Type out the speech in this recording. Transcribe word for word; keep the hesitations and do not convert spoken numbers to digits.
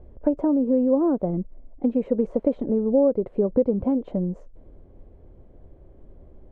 Pray tell me who you are, then, and you shall be sufficiently rewarded for your good intentions."